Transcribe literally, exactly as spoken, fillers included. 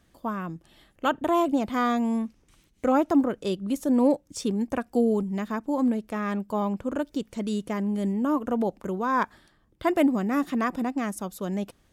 ความล็อตแรกเนี่ยทางร้อยตำรวจเอกวิษณุฉิมตระกูลนะคะผู้อำนวยการกองธุรกิจคดีการเงินนอกระบบหรือว่าท่านเป็นหัวหน้าคณะพนักงานสอบสวนใน